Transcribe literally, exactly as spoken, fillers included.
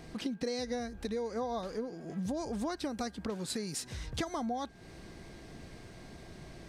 o que entrega, entendeu? Eu, eu vou, vou adiantar aqui pra vocês que é uma moto